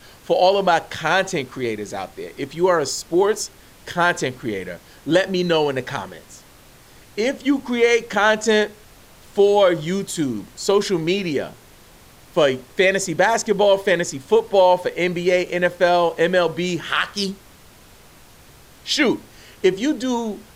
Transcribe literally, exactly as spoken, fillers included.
For all of my content creators out there, if you are a sports content creator, let me know in the comments. If you create content for YouTube, social media, for fantasy basketball, fantasy football, for N B A, N F L, M L B, hockey, shoot, if you do